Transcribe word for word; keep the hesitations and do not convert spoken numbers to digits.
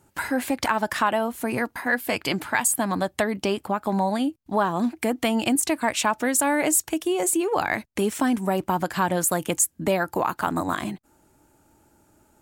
Perfect avocado for your perfect impress them on the third date guacamole? Well, good thing Instacart shoppers are as picky as you are. They find ripe avocados like it's their guac on the line.